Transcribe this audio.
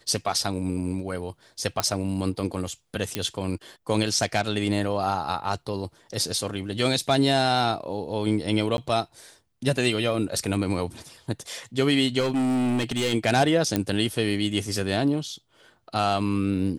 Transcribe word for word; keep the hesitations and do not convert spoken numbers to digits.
se pasan un huevo, se pasan un montón con los precios, con, con el sacarle dinero a, a- a todo. Es, es horrible. Yo en España o, o en, en Europa, ya te digo, yo es que no me muevo prácticamente. Yo viví, yo me crié en Canarias, en Tenerife viví diecisiete años.